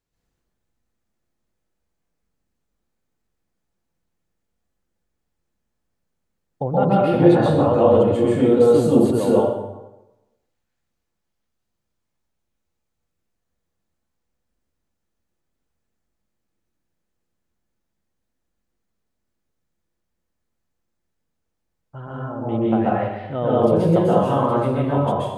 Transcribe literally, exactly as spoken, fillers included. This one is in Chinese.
哦，那哦，频率还是频率还是蛮高的，蛮高的，你出去一你出去一个四五个四五次哦。次哦。啊，哦，明白。明白。呃，我呃，我今天今天早早上啊，上啊，今今天刚好天刚好